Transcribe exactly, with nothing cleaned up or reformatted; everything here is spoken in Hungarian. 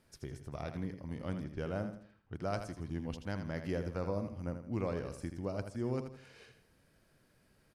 face-t vágni, ami annyit jelent, hogy látszik, hogy ő most nem megijedve van, hanem uralja a szituációt,